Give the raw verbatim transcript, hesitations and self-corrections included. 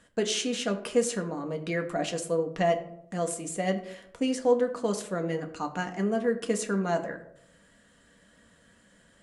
But she shall kiss her mama, dear precious little pet, Elsie said. Please hold her close for a minute, Papa, and let her kiss her mother.